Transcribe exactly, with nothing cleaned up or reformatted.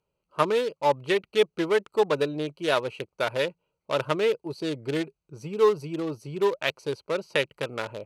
हमें ऑब्जेक्ट के पिवट को बदलने की आवश्यकता है और हमें उसे grid zero zero zero access पर सेट करना है।